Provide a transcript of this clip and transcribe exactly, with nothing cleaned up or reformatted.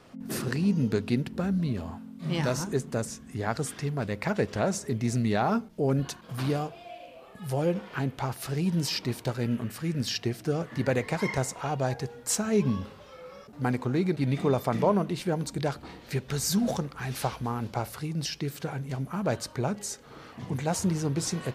Frieden beginnt bei mir. Ja. Das ist das Jahresthema der Caritas in diesem Jahr. Und wir wollen ein paar Friedensstifterinnen und Friedensstifter, die bei der Caritas arbeiten, zeigen. Meine Kollegin, die Nicola van Born und ich, wir haben uns gedacht, wir besuchen einfach mal ein paar Friedensstifter an ihrem Arbeitsplatz und lassen die so ein bisschen